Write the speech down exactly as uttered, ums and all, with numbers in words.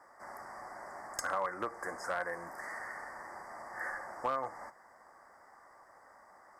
how it looked inside, and well,